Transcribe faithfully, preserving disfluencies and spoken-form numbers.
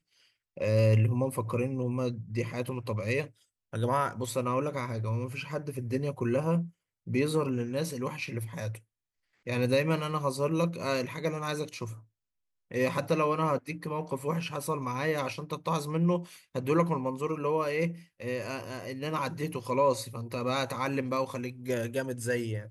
آه، اللي هم مفكرين ان هم دي حياتهم الطبيعيه. يا جماعه بص، انا هقول لك على حاجه، هو مفيش حد في الدنيا كلها بيظهر للناس الوحش اللي في حياته. يعني دايما انا هظهر لك آه، الحاجه اللي انا عايزك تشوفها. إيه، حتى لو انا هديك موقف وحش حصل معايا عشان تتعظ منه، هديلك من المنظور اللي هو ايه, إيه آه، آه، اللي انا عديته خلاص، فانت بقى اتعلم بقى وخليك جا- جامد زيي يعني.